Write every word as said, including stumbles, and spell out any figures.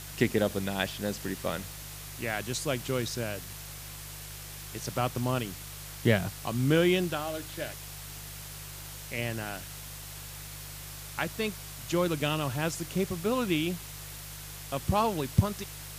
kick it up a notch, and that's pretty fun. Yeah, just like Joy said, it's about the money. Yeah. A million dollar check. And uh, I think Joey Logano has the capability of probably punting